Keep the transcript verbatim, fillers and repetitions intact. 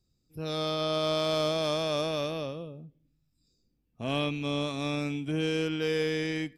हम अंधले